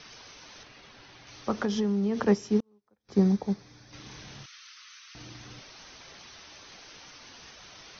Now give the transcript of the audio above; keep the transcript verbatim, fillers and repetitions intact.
покажи мне красивую картинку